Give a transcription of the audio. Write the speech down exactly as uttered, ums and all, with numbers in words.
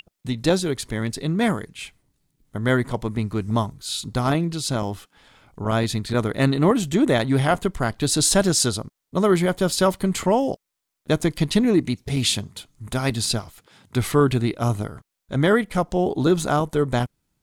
the desert experience in marriage. A married couple being good monks, dying to self, rising together. And in order to do that, you have to practice asceticism. In other words, you have to have self-control. You have to continually be patient, die to self, defer to the other. A married couple lives out their baptism